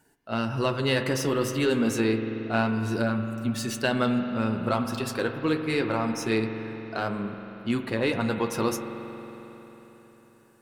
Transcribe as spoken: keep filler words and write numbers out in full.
Hlavně, jaké jsou rozdíly mezi tím systémem v rámci České republiky, v rámci U K, anebo celost